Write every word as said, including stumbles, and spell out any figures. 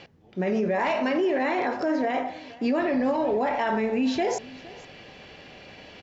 Money, right? Money, right? Of course, right? You want to know what are my wishes?